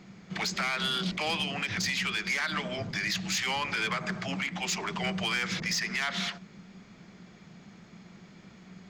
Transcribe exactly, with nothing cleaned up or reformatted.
pues tal todo un ejercicio de diálogo, de discusión, de debate público sobre cómo poder diseñar